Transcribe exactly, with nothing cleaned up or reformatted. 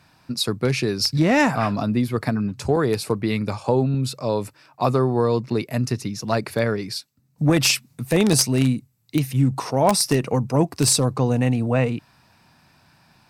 or bushes. Yeah. Um, and these were kind of notorious for being the homes of otherworldly entities like fairies. Which, famously, if you crossed it or broke the circle in any way,